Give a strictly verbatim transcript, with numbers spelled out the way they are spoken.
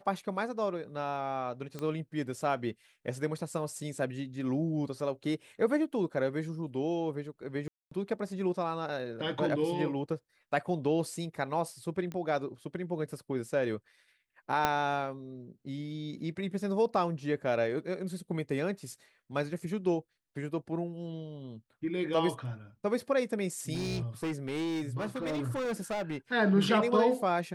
parte que eu mais adoro na, durante as Olimpíadas, sabe? Essa demonstração assim, sabe? De, de luta, sei lá o quê. Eu vejo tudo, cara. Eu vejo judô, eu vejo, eu vejo tudo que aparece de luta lá na. Aparece de Taekwondo. luta. Taekwondo, sim, cara. Nossa, super empolgado, super empolgante essas coisas, sério. Ah, e, e pre- pretendo voltar um dia, cara. Eu, eu não sei se eu comentei antes, mas eu já fiz judô. Fiz judô por um. Que legal, Talvez, cara. talvez por aí também, cinco, Não, seis meses. Mas foi bem na bacana. infância, sabe? É, no Não cheguei nem a mudar de Japão, faixa.